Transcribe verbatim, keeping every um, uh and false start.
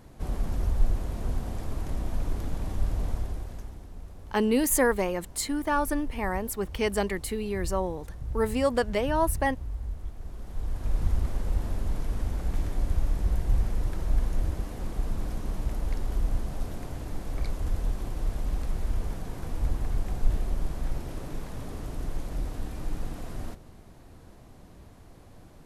A new survey of two thousand parents with kids under two years old revealed that they all spent